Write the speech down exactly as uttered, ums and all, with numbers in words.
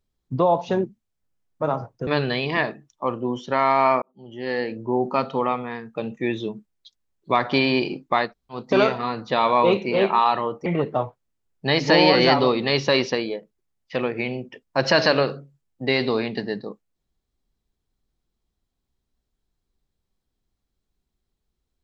दो ऑप्शन बना सकते हो। में नहीं है। और दूसरा, मुझे गो का थोड़ा मैं कंफ्यूज हूँ। बाकी पाइथन होती चलो है, हाँ जावा एक होती है, एक आर होती हिंट है। देता हूँ। नहीं गो सही और है, ये दो जावा। ही नहीं, सही सही है। चलो हिंट, अच्छा चलो दे दो, हिंट दे दो।